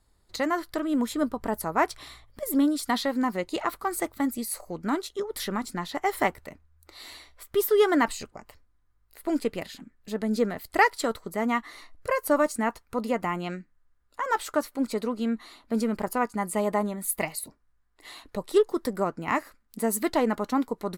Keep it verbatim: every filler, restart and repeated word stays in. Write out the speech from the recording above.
nad którymi musimy popracować, by zmienić nasze nawyki, a w konsekwencji schudnąć i utrzymać nasze efekty. Wpisujemy na przykład w punkcie pierwszym, że będziemy w trakcie odchudzania pracować nad podjadaniem, a na przykład w punkcie drugim będziemy pracować nad zajadaniem stresu. Po kilku tygodniach, zazwyczaj na początku po